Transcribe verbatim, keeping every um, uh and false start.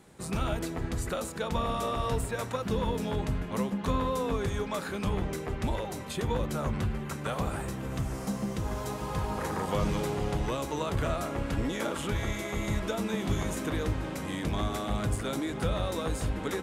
Знать, стосковался по дому, рукою махну, мол, чего там, давай. Рванул облака, неожиданный выстрел, и мать заметалась в